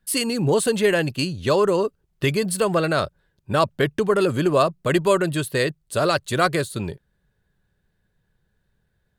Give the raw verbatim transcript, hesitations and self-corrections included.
పాలసీని మోసం చేయడానికి ఎవరో తెగించడం వలన నా పెట్టుబడుల విలువ పడిపోవడం చూస్తే చాలా చిరాకేస్తుంది.